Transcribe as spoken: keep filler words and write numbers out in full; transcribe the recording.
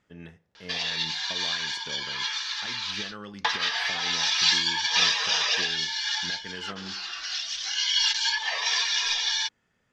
and alliance building. I generally don't find that to be an attractive mechanism.